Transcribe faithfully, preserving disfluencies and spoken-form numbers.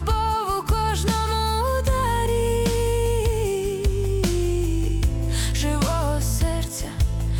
любов у кожному ударі живого серця,